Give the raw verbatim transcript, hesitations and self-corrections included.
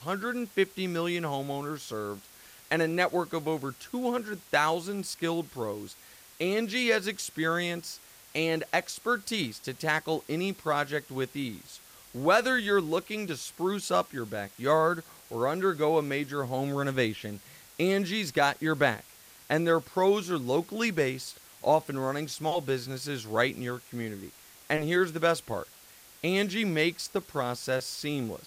one hundred fifty million homeowners served, and a network of over two hundred thousand skilled pros, Angie has experience and expertise to tackle any project with ease. Whether you're looking to spruce up your backyard or undergo a major home renovation, Angie's got your back. And their pros are locally based, often running small businesses right in your community. And here's the best part. Angie makes the process seamless.